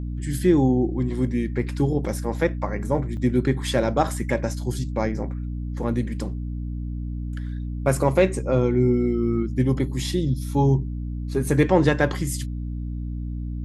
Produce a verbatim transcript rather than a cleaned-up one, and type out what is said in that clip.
Tu fais au, au niveau des pectoraux, parce qu'en fait, par exemple, du développé couché à la barre, c'est catastrophique, par exemple, pour un débutant. Parce qu'en fait, euh, le développé couché, il faut. Ça, ça dépend déjà de ta prise. Si tu